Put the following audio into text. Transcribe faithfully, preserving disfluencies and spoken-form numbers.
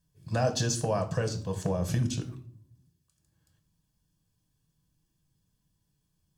not just for our present, but for our future.